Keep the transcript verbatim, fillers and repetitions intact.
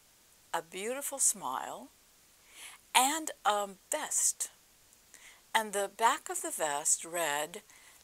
a beautiful smile, and a vest. And the back of the vest read,